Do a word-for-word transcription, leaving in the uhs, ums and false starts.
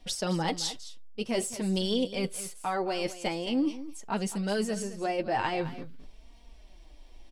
so much, because to me, it's our way of saying, it's obviously Moses' way, but I